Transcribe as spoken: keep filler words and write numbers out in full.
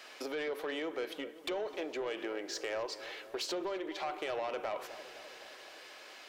This is a video for you, but if you don't enjoy doing scales, we're still going to be talking a lot about